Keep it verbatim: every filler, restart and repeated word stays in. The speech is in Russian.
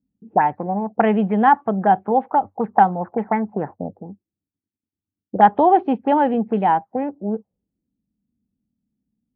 искателями проведена подготовка к установке сантехники. Готова система вентиляции и